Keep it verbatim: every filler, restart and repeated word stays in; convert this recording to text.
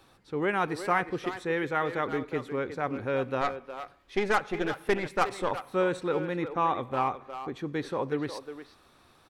So we're in our discipleship series. I was out doing kids' work, so I haven't heard that. She's actually going to finish that sort of first little mini part of that, which will be sort of the